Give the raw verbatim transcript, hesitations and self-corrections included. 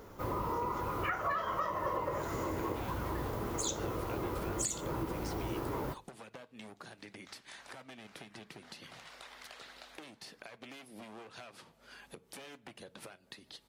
over that new candidate coming in twenty twenty-eight, I believe we will have a very big advantage.